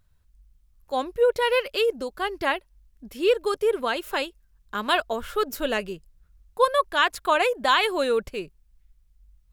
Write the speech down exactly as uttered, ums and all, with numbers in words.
কম্পিউটারের এই দোকানটার ধীরগতির ওয়াইফাই আমার অসহ্য লাগে। কোনও কাজ করাই দায় হয়ে ওঠে।